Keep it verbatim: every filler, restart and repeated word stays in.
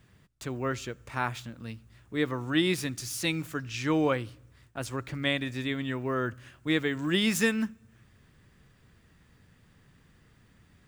to worship passionately. We have a reason to sing for joy as we're commanded to do in your word. We have a reason